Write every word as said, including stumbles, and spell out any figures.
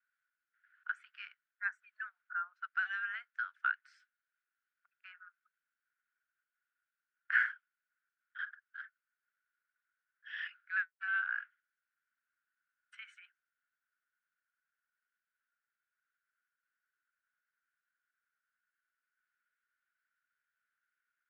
Así que casi nunca uso palabras de todo falso. Eh, claro, sí, sí.